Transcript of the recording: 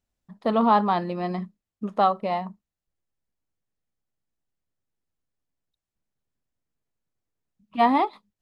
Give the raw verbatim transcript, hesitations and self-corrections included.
चलो हार मान ली मैंने। बताओ क्या है। क्या है?